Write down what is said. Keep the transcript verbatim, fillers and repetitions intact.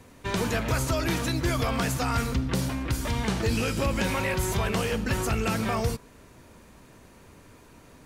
Und der Pastor lügt den Bürgermeister an. In Gröper will man jetzt zwei neue Blitzanlagen bauen.